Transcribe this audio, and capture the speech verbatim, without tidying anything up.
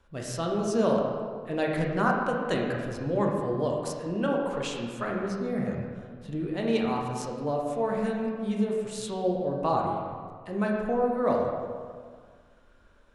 My son was ill, and I could not but think of his mournful looks, and no Christian friend was near him, to do any office of love for him, either for soul or body, and my poor girl,